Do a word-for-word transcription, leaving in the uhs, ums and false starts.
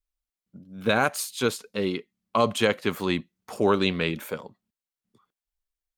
That's just a objectively poorly made film.